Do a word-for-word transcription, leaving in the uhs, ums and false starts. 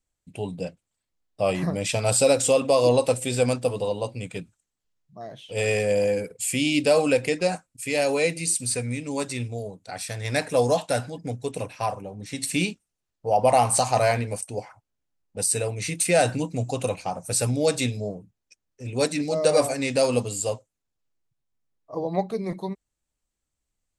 طول ده. طيب ماشي، انا هسألك سؤال بقى غلطك فيه زي ما انت بتغلطني كده. ماشي. آه في دولة كده فيها وادي اسمه مسمينه وادي الموت، عشان هناك لو رحت هتموت من كتر الحر لو مشيت فيه. هو عبارة عن صحراء يعني مفتوحة، بس لو مشيت فيها هتموت من كتر الحر، فسموه وادي الموت. الوادي الموت ده بقى في آه انهي دولة بالظبط؟ هو ممكن يكون